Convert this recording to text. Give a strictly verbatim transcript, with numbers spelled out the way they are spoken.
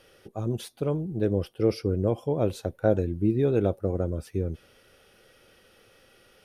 Armstrong demostró su enojo al sacar el vídeo de la programación.